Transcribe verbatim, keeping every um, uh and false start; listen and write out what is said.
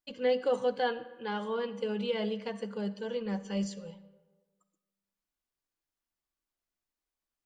Nik nahiko jotan nagoen teoria elikatzeko etorri natzaizue.